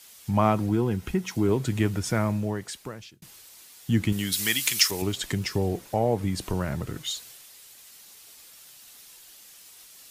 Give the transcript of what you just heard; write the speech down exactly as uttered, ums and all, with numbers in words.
mod wheel, and pitch wheel to give the sound more expression. You can use MIDI controllers to control all these parameters.